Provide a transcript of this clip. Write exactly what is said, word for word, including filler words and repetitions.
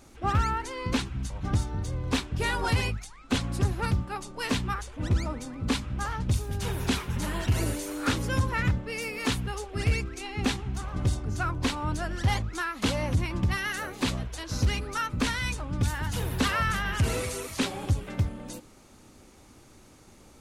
Can't wait to hook up with my crew. I'm so happy it's the weekend, 'cause I'm gonna let my hair hang down and shake my thing around.